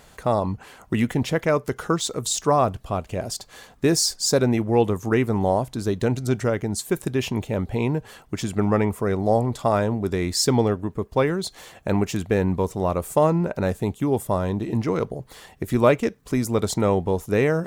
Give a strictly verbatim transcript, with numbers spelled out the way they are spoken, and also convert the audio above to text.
com, where you can check out the Curse of Strahd podcast. This, set in the world of Ravenloft, is a Dungeons and Dragons fifth edition campaign, which has been running for a long time with a similar group of players, and which has been both a lot of fun, and I think you will find enjoyable. If you like it, please let us know both there